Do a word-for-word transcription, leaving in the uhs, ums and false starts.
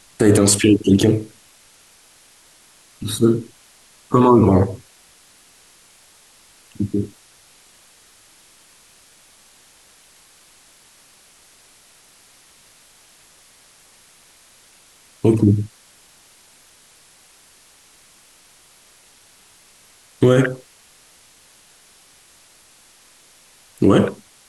T'as été inspiré de quelqu'un? Tout seul? Comme un grand. Ok. Ok. Ouais. Ouais.